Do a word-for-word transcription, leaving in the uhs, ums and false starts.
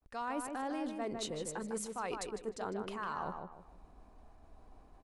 Guy's early adventures and his fight with the Dun Cow.